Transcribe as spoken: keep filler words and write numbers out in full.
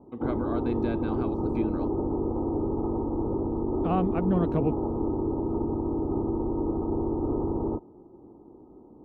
Recover. Are they dead now? How was the funeral? Um, I've known a couple